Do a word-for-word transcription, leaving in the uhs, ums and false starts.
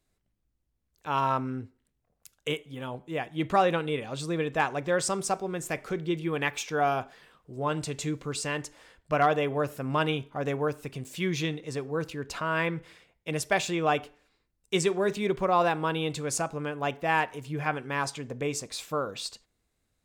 Um, it, you know, yeah, you probably don't need it. I'll just leave it at that. Like there are some supplements that could give you an extra one to two percent, but are they worth the money? Are they worth the confusion? Is it worth your time? And especially like, is it worth you to put all that money into a supplement like that if you haven't mastered the basics first?